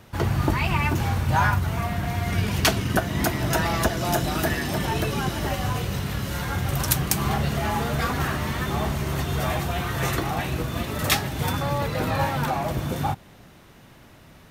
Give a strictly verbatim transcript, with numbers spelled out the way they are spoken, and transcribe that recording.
Thấy em. Dạ.